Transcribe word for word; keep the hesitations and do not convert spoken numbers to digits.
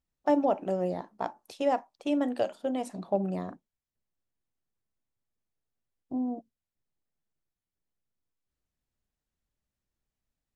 ไปหมดเลยอะแบบที่แบบที่มันเกิดขึ้นในสังคมเนี้ยอืม